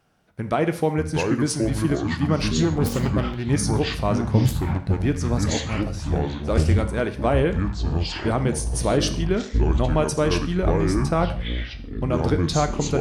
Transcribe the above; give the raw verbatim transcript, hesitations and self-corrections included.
Wenn beide vor dem letzten Spiel wissen, wie, viele, wie man spielen muss, damit man in die nächste Gruppenphase kommt, dann wird sowas auch mal passieren. Sag ich dir ganz ehrlich, weil wir haben jetzt zwei Spiele, nochmal zwei Spiele am nächsten Tag und am dritten Tag kommt dann